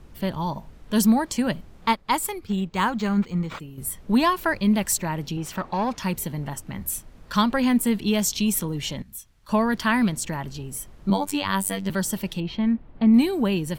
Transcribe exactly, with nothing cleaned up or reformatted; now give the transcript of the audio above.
fit all. There's more to it. At S and P Dow Jones Indices, we offer index strategies for all types of investments, comprehensive E S G solutions, core retirement strategies, multi-asset diversification, and new ways of